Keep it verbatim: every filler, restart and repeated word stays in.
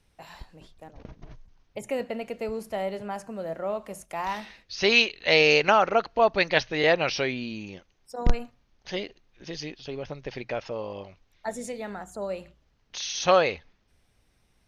Ah, mexicano. Es que depende qué te gusta. ¿Eres más como de rock, ska? Sí, eh, no, rock pop en castellano soy... Soy. Sí, sí, sí, soy bastante fricazo. Así se llama, soy. Soy.